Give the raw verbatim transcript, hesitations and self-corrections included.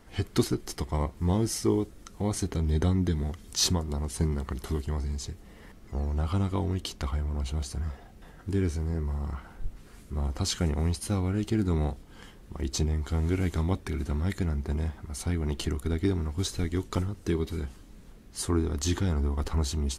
ヘッドセットとかマウスを合わせた値段でもいちまんななせんなんかに届きませんし、もうなかなか思い切った買い物をしましたね。でですね、まあまあ確かに音質は悪いけれども、まあ、いちねんかんぐらい頑張ってくれたマイクなんてね、まあ、最後に記録だけでも残してあげようかなっていうことで、それでは次回の動画楽しみにして